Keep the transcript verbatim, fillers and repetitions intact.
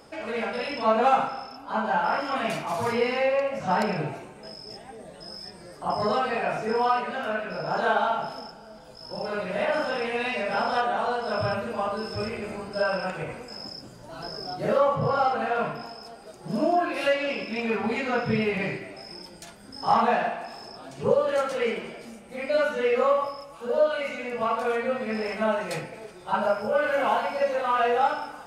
அந்த அரண்மனை அப்படியே சாய்கிறது. அப்பதான் கேட்கிறார், சிறுவா என்ன நடக்கிறது? ராஜா, உங்களுக்கு நேரம் சொல்கிறேன், என் ராஜா ஜாதகத்தை படிச்சு பார்த்து சொல்லிட்டு கொடுத்தாரு. ஏதோ போராத நேரம் நூல் இலையில் நீங்கள் உயிர் தப்பீர்கள். ஆக ஜோதிடத்தை கிண்டல் செய்தோ சோதனை செய்து பார்க்க வேண்டும் என்று எண்ணாதீர்கள். அந்த கோள்கள் ஆதிக்கத்தினாலேதான்